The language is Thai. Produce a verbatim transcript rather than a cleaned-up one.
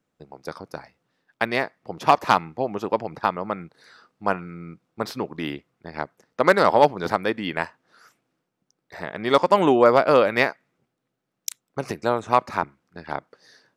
ถึงผมจะเข้าใจอันเนี้ยผมชอบทำเพราะผมรู้สึกว่าผมทำแล้วมันมันมันสนุกดีนะครับแต่ไม่ได้หมายความว่าผมจะทำได้ดีนะอันนี้เราก็ต้องรู้ไว้ว่าเอออันเนี้ยมันสิ่งที่เราชอบทำนะครับ